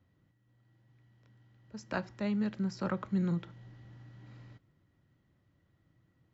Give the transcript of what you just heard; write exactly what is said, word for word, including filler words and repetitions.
поставь таймер на сорок минут